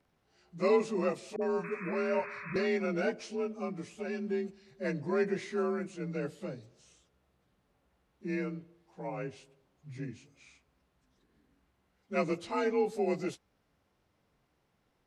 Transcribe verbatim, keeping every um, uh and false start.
Those who have served well gain an excellent understanding and great assurance in their faith in Christ Jesus. Now, the title for this